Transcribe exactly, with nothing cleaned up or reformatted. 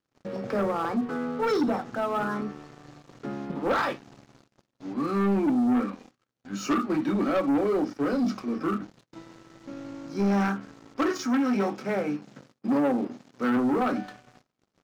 You go on. We don't go on. Right! Well, well. You certainly do have loyal friends, Clifford. Yeah, but it's really okay. No, they're right.